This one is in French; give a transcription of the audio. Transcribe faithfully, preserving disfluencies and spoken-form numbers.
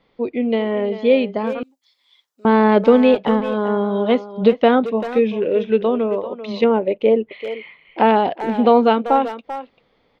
Ou une, heu, Une, vieille heu, dame vieille m'a donné m'a donné un reste un de reste pain de pour pain que pour je que je je le donne je le aux aux donne aux pigeons avec elle, avec elle, à heu, dans un dans parc. un parc.